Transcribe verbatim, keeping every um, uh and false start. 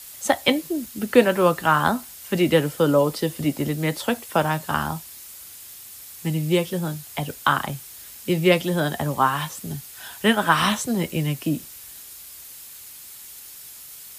så enten begynder du at græde, fordi det har du fået lov til, fordi det er lidt mere trygt for dig at græde. Men i virkeligheden er du arg. I virkeligheden er du rasende. Og den rasende energi,